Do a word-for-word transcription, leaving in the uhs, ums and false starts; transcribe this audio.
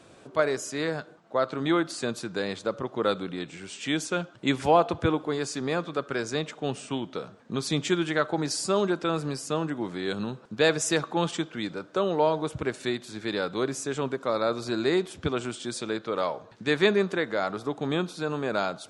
O parecer quatro mil oitocentos e dez da Procuradoria de Justiça e voto pelo conhecimento da presente consulta, no sentido de que a Comissão de Transmissão de Governo deve ser constituída tão logo os prefeitos e vereadores sejam declarados eleitos pela Justiça Eleitoral, devendo entregar os documentos enumerados